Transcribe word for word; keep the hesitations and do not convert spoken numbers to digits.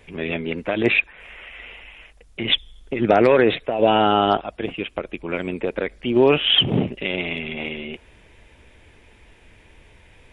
medioambientales, es, el valor estaba a precios particularmente atractivos, eh,